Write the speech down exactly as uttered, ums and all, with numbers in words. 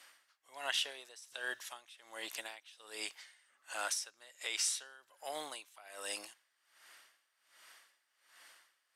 we want to show you this third function where you can actually uh, submit a serve-only filing